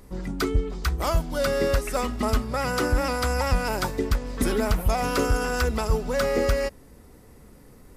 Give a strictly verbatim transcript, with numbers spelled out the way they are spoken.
Always on my mind till I find my way.